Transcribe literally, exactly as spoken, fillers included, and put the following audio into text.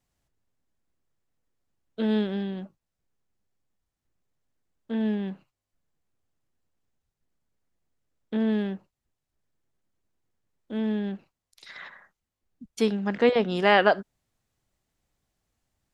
อืมอืมอืมอืมอืมจริงมันก็อย่างนี้แหละแล้ว